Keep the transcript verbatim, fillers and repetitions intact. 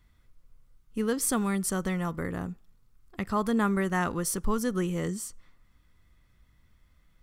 He lives somewhere in southern Alberta. I called a number that was supposedly his.